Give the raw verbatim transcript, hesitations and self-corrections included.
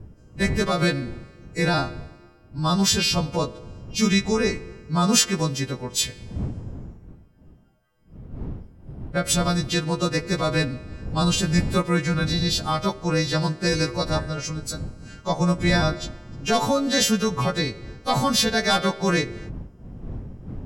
দেখতে পাবেন এরা মানুষের সম্পদ চুরি করে মানুষকে বঞ্চিত করছে। ব্যবসা বাণিজ্যের মতো দেখতে পাবেন মানুষের নিত্য প্রয়োজনীয় জিনিস আটক করে, যেমন তেলের কথা আপনারা শুনেছেন, কখনো পেঁয়াজ, যখন যে সুযোগ ঘটে তখন সেটাকে আটক করে